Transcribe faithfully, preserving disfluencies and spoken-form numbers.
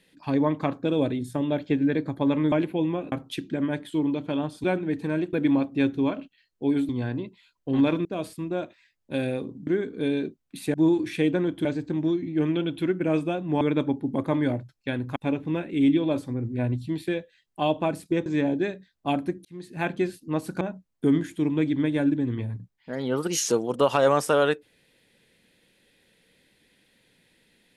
hayvan kartları var. İnsanlar kedilere kafalarına muhalif olma, kart çiplenmek zorunda falan. Zaten veterinerlik de bir maddiyatı var. O yüzden yani onların da aslında e, e, işte bu şeyden ötürü, gazetin bu yönden ötürü biraz da muhabire de bakamıyor artık. Yani tarafına eğiliyorlar sanırım. Yani kimse A partisi B'ye ziyade artık kimse, herkes nasıl kana dönmüş durumda gibime geldi benim yani. Yani yazık işte. Burada hayvanseverlik